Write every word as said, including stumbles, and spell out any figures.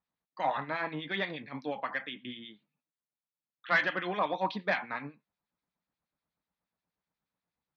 ก่อนหน้านี้ก็ยังเห็นทำตัวปกติดี ใครจะไปรู้หรอกว่าเขาคิดแบบนั้น